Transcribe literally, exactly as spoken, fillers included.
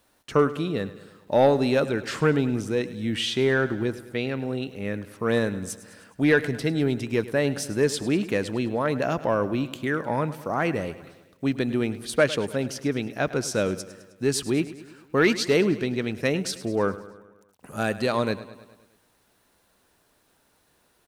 turkey, and all the other trimmings that you shared with family and friends. We are continuing to give thanks this week as we wind up our week here on Friday. We've been doing special Thanksgiving episodes this week, where each day we've been giving thanks for uh, on a